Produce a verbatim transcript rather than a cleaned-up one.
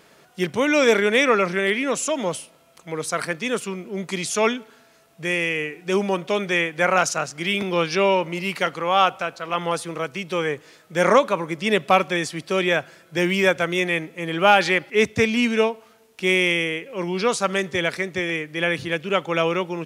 Y el pueblo de Río Negro, los rionegrinos somos, como los argentinos, un, un crisol de, de un montón de, de razas. Gringos, yo, mirica, croata, charlamos hace un ratito de, de Roca, porque tiene parte de su historia de vida también en, en el Valle. Este libro que orgullosamente la gente de, de la legislatura colaboró con